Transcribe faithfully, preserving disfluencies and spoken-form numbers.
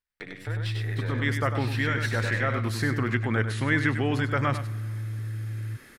Tu também está confiante que a chegada do Centro de Conexões de Voos Internacionais